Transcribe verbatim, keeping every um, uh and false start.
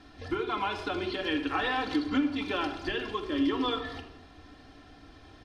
Bürgermeister Michael Dreyer, gebürtiger Delbrücker Junge,